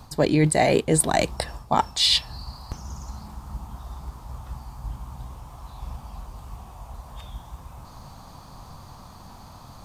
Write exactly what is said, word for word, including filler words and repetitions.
what your day is like. Watch.